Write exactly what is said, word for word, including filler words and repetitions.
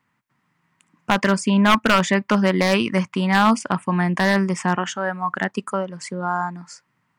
Patrocinó proyectos de ley destinados a fomentar el desarrollo democrático de los ciudadanos.